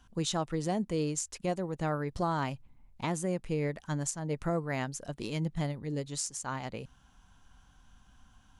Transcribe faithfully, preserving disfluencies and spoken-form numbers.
We shall present these, together with our reply, as they appeared on the Sunday programs of the Independent Religious Society.